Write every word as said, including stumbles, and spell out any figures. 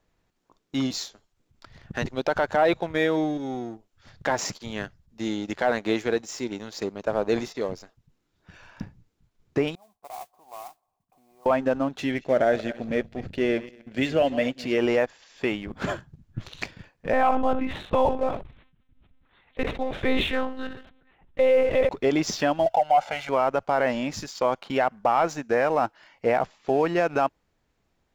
Isso. A gente comeu tacacá e comeu casquinha de, de caranguejo, era de siri, não sei, mas tava deliciosa. Tem um prato lá que eu ainda não tive coragem de comer porque visualmente ele é feio. É uma liçola. É com feijão, né? É... Eles chamam como a feijoada paraense, só que a base dela é a folha da